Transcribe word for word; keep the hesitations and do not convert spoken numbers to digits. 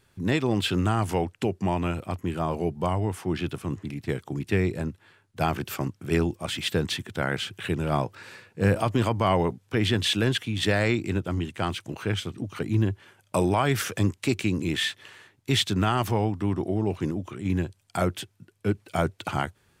Nederlandse NAVO-topmannen, admiraal Rob Bauer, voorzitter van het Militair Comité, en David van Weel, assistent-secretaris-generaal. Uh, admiraal Bauer, president Zelensky zei in het Amerikaanse congres dat Oekraïne alive and kicking is. Is de NAVO door de oorlog in Oekraïne uit, uit, uit haar